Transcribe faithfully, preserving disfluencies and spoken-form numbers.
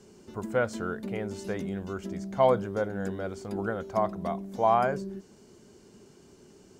professor at Kansas State University's College of Veterinary Medicine. We're going to talk about flies.